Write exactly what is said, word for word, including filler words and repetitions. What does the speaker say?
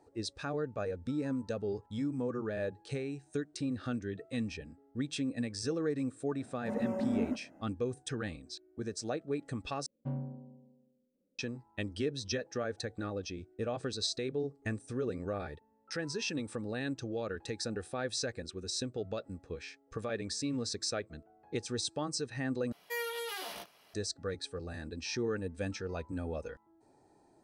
is powered by a B M W Motorrad K thirteen hundred engine, reaching an exhilarating forty-five miles per hour on both terrains. With its lightweight composite and Gibbs jet drive technology, it offers a stable and thrilling ride. Transitioning from land to water takes under five seconds with a simple button push, providing seamless excitement. Its responsive handling disc brakes for land ensure an adventure like no other.